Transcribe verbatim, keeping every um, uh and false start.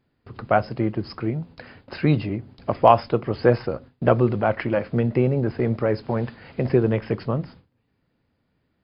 capacity to screen. three G, a faster processor, double the battery life, maintaining the same price point in say the next six months.